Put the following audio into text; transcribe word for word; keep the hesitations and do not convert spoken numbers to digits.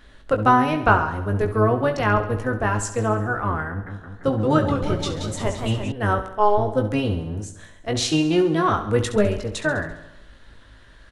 But by and by, when the girl went out with her basket on her arm, the wood pigeons had eaten up all the beans, and she knew not which way to turn.